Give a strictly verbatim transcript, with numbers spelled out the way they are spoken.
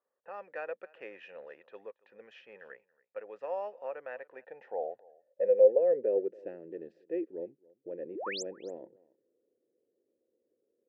Tom got up occasionally to look to the machinery, but it was all automatically controlled, and an alarm bell would sound in his stateroom when anything went wrong.